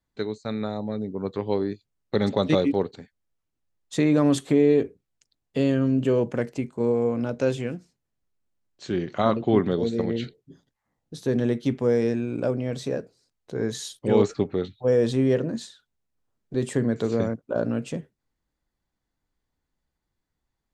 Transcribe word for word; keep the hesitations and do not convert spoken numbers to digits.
te gustan nada más ningún otro hobby, pero en cuanto a Sí, deporte. sí, digamos que em, yo practico natación Sí, en ah, el cool, me equipo gusta mucho. de, estoy en el equipo de la universidad, entonces Oh, yo súper, jueves y viernes, de hecho hoy me toca sí. en la noche,